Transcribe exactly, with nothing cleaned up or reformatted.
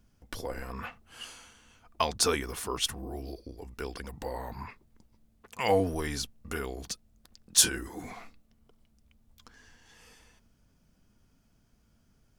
plan. I'll tell you the first rule of building a bomb. Always build two.